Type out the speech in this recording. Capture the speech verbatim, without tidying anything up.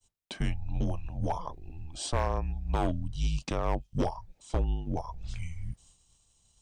屯門橫山路依家橫風橫雨